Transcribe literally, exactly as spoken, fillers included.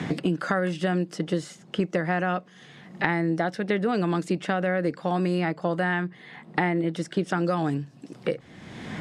encourage them to just keep their head up. And that's what they're doing amongst each other. They call me, I call them, and it just keeps on going. It,